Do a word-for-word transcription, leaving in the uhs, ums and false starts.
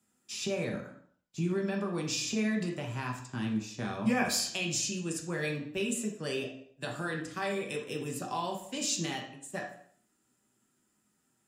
Cher. Do you remember when Cher did the halftime show? Yes. And she was wearing basically the her entire, it, it was all fishnet except